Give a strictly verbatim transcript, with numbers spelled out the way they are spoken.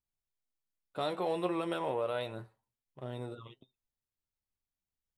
Kanka Onur'la Memo var aynı. Aynı da.